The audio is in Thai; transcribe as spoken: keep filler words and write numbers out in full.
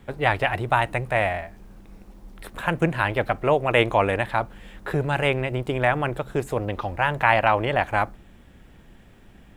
อยากจะอธิบายตั้งแต่ขั้นพื้นฐานเกี่ยวกับโรคมะเร็งก่อนเลยนะครับคือมะเร็งเนี่ยจริงๆแล้วมันก็คือส่วนหนึ่งของร่างกายเรานี่แหละครับ